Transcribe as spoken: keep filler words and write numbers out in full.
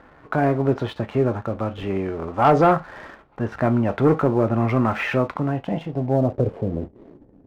jakby coś takiego, taka bardziej waza. To jest taka miniaturka, była drążona w środku, najczęściej to było na perfumy.